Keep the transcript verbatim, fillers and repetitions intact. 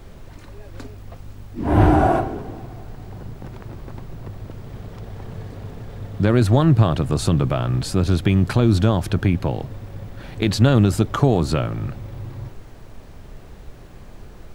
There is one part of the Sundarbans that has been closed off to people. It's known as the core zone.